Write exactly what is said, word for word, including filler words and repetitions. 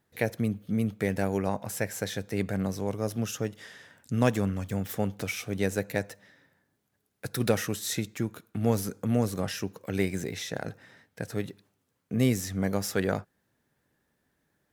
mint, mint például a, a szex esetében az orgazmus, hogy nagyon-nagyon fontos, hogy ezeket tudatosítjuk, moz, mozgassuk a légzéssel. Tehát, hogy nézzük meg azt, hogy a